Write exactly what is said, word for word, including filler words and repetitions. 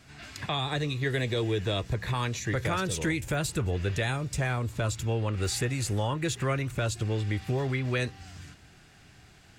Uh, I think you're going to go with uh, Pecan Street Pecan Festival. Pecan Street Festival, the downtown festival, one of the city's longest-running festivals before we went